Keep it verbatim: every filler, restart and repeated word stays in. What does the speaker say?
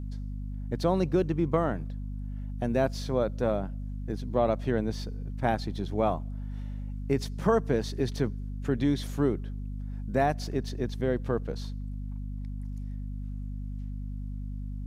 It's only good to be burned. And that's what uh, is brought up here in this passage as well. Its purpose is to produce fruit. That's its its very purpose.